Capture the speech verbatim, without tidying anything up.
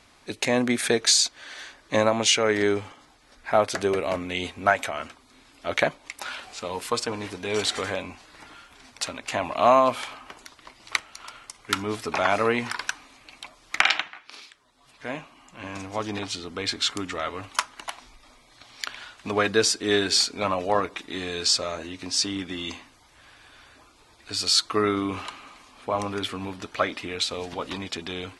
it can be fixed, and I'm going to show you how to do it on the Nikon. Okay, so first thing we need to do is go ahead and turn the camera off, remove the battery. Okay, and what you need is a basic screwdriver. And the way this is going to work is uh, you can see the there's a screw. What I'm going to do is remove the plate here. So what you need to do